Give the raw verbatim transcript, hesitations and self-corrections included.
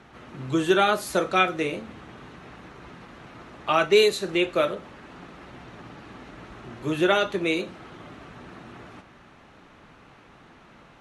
गुजरात सरकार ने आदेश देकर गुजरात में